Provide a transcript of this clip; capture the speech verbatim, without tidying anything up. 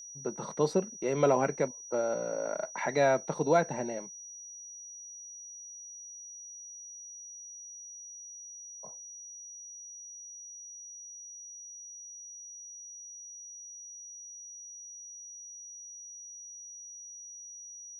بتختصر، يا اما لو هركب آه، حاجه بتاخد وقت هنام.